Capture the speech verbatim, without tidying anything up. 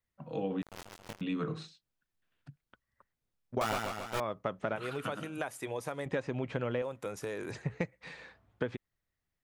o libros. Guau, no, pa- para mí es muy fácil, lastimosamente hace mucho no leo, entonces prefiero.